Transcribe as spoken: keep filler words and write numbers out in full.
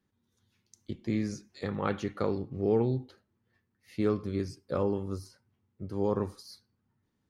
It is a magical world filled with elves, dwarves,